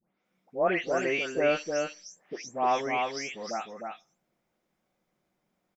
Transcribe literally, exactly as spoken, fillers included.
What is the latest robbery product?